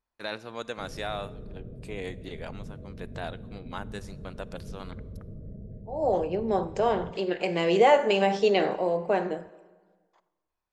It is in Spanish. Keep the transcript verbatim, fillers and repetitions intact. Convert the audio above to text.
Real somos demasiados, creo que llegamos a completar como más de cincuenta personas. Uy, un montón. Y ¿en Navidad me imagino? ¿O cuándo?